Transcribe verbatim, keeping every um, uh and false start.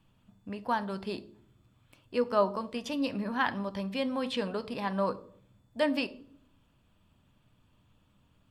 Mỹ quan đô thị. Yêu cầu công ty trách nhiệm hữu hạn một thành viên môi trường đô thị Hà Nội, đơn vị